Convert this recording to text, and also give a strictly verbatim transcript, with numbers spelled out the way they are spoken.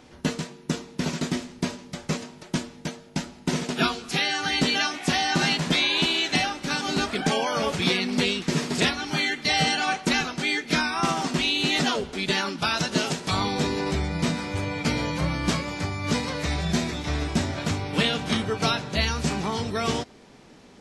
Don't tell Andy, don't tell Aunt Bee, they'll come looking for Opie and me. Tell them we're dead or tell them we're gone, me and Opie down by the duck pond. Well, Goober brought down some homegrown